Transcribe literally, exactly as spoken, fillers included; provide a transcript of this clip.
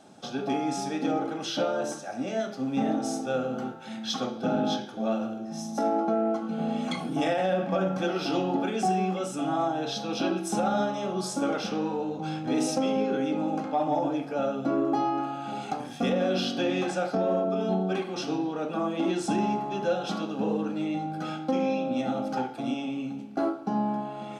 Ты с ведерком шасть, а нету места, чтоб дальше класть. Не поддержу призыва, зная, что жильца не устрашу. Весь мир ему помойка. Вежды захлопну, прикушу родной язык. Беда, что дворник, ты не автор книг.